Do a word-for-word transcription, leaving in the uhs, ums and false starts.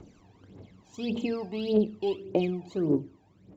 C Q B eight N two.